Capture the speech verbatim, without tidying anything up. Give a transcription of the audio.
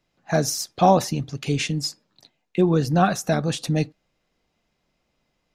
has policy implications. It was not established to make